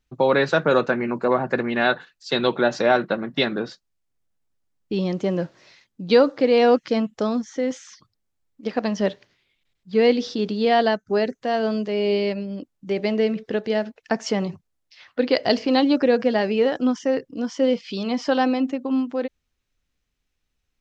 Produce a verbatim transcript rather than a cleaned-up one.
pobreza, pero también nunca vas a terminar siendo clase alta, ¿me entiendes? Sí, entiendo. Yo creo que entonces, deja pensar, yo elegiría la puerta donde mm, depende de mis propias acciones. Porque al final yo creo que la vida no se, no se define solamente como por